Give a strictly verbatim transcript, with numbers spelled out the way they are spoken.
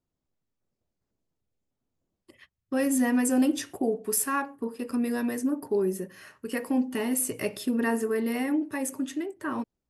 Pois é, mas eu nem te culpo, sabe? Porque comigo é a mesma coisa. O que acontece é que o Brasil ele é um país continental.